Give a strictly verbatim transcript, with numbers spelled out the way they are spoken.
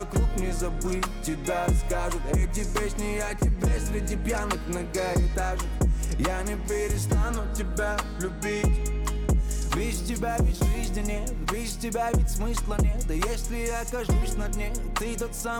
вокруг не забыть тебя. Скажут, эй, тебе я тебе среди пьяных многоэтажек. Я не перестану тебя любить. Без тебя ведь жизни нет, без тебя ведь смысла нет. Да если я окажусь на дне, ты тот самый